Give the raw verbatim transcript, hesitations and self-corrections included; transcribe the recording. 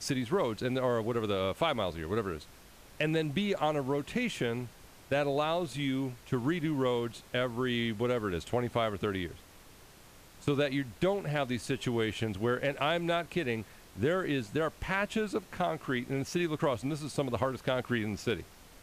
city's roads, and or whatever the five miles a year, whatever it is. And then B, on a rotation that allows you to redo roads every, whatever it is, twenty-five or thirty years. So that you don't have these situations where, and I'm not kidding, there is there are patches of concrete in the city of La Crosse, and this is some of the hardest concrete in the city.